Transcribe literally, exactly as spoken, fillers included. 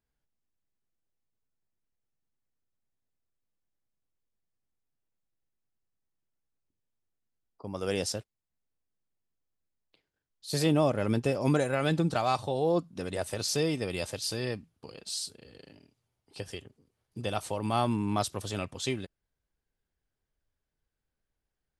como debería ser. Sí, sí, no, realmente, hombre, realmente un trabajo debería hacerse y debería hacerse, pues, eh, es decir, de la forma más profesional posible.